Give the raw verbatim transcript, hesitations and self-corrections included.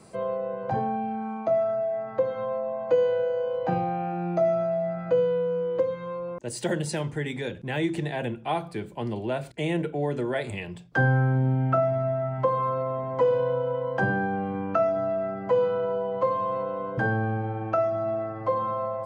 That's starting to sound pretty good. Now you can add an octave on the left and or the right hand.